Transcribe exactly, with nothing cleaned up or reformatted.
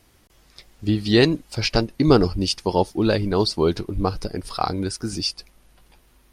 Vivien verstand immer noch nicht, worauf Ulla hinaus wollte und machte ein fragendes Gesicht.